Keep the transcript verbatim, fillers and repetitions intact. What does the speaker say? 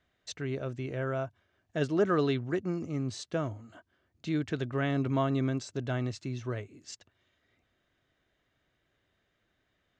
history of the era as literally written in stone due to the grand monuments the dynasties raised.